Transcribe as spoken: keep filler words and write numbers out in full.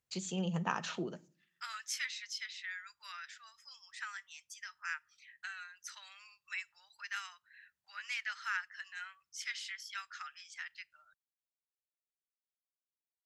是心里很打怵的。呃，确实确实，如果说父母上了年纪的话，嗯，从美国回到国内的话，可能确实需要考虑一下这个